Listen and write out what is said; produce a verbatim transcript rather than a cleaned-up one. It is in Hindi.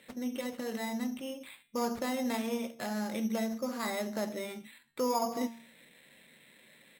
में क्या चल रहा है ना कि बहुत सारे नए एम्प्लॉयज को हायर कर रहे हैं, तो ऑफिस